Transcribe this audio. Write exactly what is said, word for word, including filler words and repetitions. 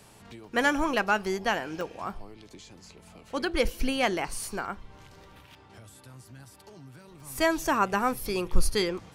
Men han hånglar bara vidare ändå. Och då blev fler ledsna. Sen så hade han fin kostym